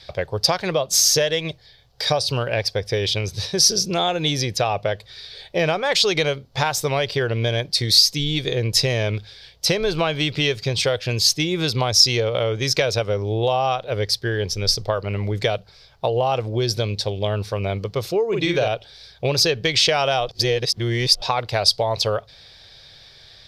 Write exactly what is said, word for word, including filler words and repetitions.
We're talking about setting customer expectations. This is not an easy topic. And I'm actually going to pass the mic here in a minute to Steve and Tim. Tim is my V P of construction. Steve is my C O O. These guys have a lot of experience in this department, and we've got a lot of wisdom to learn from them. But before we, we do, do that, that, I want to say a big shout out to this podcast sponsor.